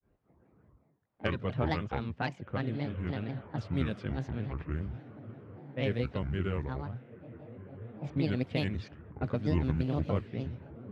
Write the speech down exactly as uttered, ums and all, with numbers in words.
Han på hånden sammen faktisk kun imellem hylderne og smiler til mig som en hak. Bagvæk kom midt af lov. Jeg smiler mekanisk og går videre med min ordbold.